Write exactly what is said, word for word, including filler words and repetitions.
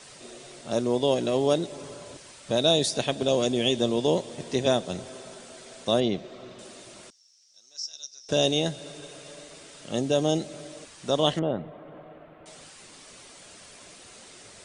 الوضوء الأول فلا يستحب له أن يعيد الوضوء اتفاقا. طيب، المسألة الثانية عند من؟ عبد الرحمن.